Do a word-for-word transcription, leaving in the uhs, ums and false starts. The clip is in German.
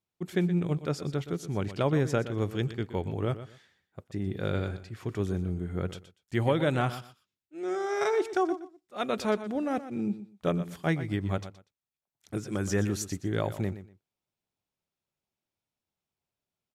gut finden und das unterstützen wollen. Ich glaube, ihr seid über Vrind gekommen, oder? Habt die, äh, die Fotosendung gehört. Die Holger nach, na, ich glaube, anderthalb Monaten dann freigegeben hat. Das ist immer sehr lustig, wie wir aufnehmen.